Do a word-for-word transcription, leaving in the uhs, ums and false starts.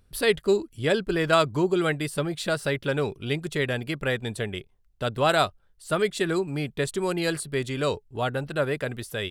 వెబ్సైట్కు Yelp లేదా Google వంటి సమీక్షా సైట్లను లింక్ చేయడానికి ప్రయత్నించండి, తద్వారా సమీక్షలు మీ టెస్టిమోనియల్స్ పేజీలో వాటంతట అవే కనిపిస్తాయి.